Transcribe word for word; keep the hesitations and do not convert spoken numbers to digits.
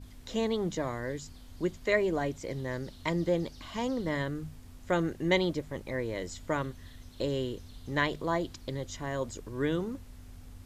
canning jars with fairy lights in them and then hang them from many different areas, from a night light in a child's room